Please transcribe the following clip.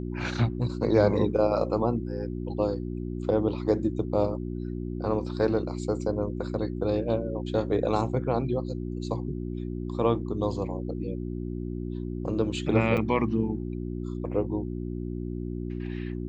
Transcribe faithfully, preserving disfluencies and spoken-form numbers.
يعني ده أتمنى يعني والله. فاهم الحاجات دي بتبقى، أنا متخيل الإحساس يعني. أنا خارج تلاقيها ومش عارف إيه. أنا على فكرة عندي واحد صاحبي خرج نظر على يعني، عنده مشكلة في أنا عينيه، برضو خرجه.